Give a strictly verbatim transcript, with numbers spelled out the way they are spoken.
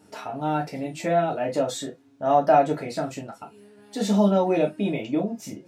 糖啊、甜甜圈啊来教室，然后大家就可以上去拿。这时候呢，为了避免拥挤，